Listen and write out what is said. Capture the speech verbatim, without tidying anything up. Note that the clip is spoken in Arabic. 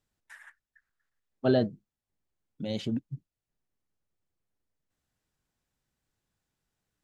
ولد. ماشي.